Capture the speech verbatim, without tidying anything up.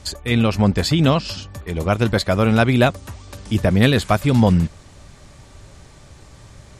en Los Montesinos, el hogar del pescador en la vila, y también el espacio Monte